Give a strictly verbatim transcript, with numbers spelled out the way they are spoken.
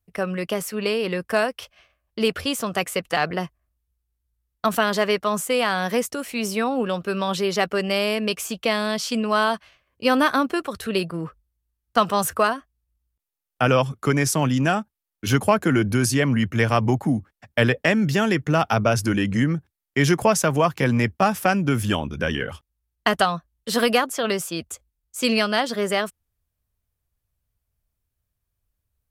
comme le cassoulet et le coq, les prix sont acceptables. Enfin, j'avais pensé à un resto fusion où l'on peut manger japonais, mexicain, chinois. Il y en a un peu pour tous les goûts. T'en penses quoi? Alors, connaissant Lina, je crois que le deuxième lui plaira beaucoup. Elle aime bien les plats à base de légumes, et je crois savoir qu'elle n'est pas fan de viande, d'ailleurs. Attends, je regarde sur le site. S'il y en a, je réserve.